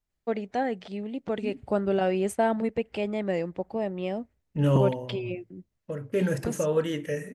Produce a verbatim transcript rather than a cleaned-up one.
Favorita de Ghibli porque cuando la vi estaba muy pequeña y me dio un poco de miedo No, porque, ¿por qué no es tu pues, favorita?